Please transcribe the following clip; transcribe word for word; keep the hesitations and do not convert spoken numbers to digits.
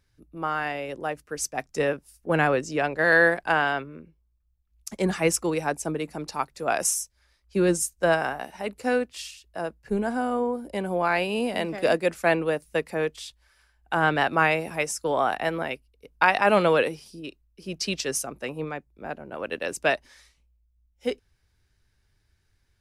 my life perspective when I was younger. Um, in high school, we had somebody come talk to us. He was the head coach of Punahou in Hawaii and okay. a good friend with the coach um, at my high school. And like, I, I don't know what he, he teaches something. He might, I don't know what it is, but he,